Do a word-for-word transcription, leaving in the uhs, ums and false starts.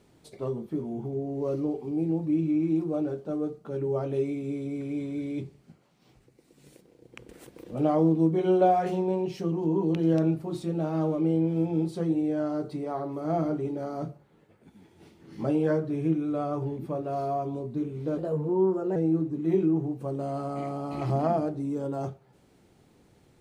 نستغفره ونؤمن به ونتوكل عليه ونعوذ بالله من شرور أنفسنا ومن سيئات أعمالنا من يهده الله فلا مضل له ومن يضلله فلا هادي له